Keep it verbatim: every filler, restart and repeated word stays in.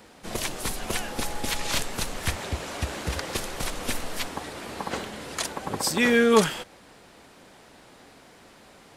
It's you.